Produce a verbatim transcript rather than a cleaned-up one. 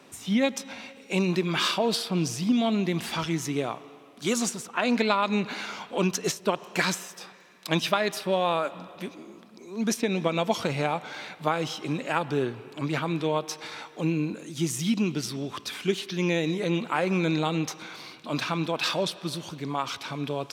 passiert in dem Haus von Simon, dem Pharisäer. Jesus ist eingeladen und ist dort Gast. Und ich war jetzt vor ein bisschen über einer Woche her, war ich in Erbil und wir haben dort Jesiden besucht, Flüchtlinge in ihrem eigenen Land und haben dort Hausbesuche gemacht, haben dort